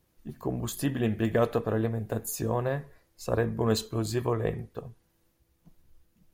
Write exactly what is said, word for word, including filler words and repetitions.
Il combustibile impiegato per l'alimentazione sarebbe un esplosivo lento.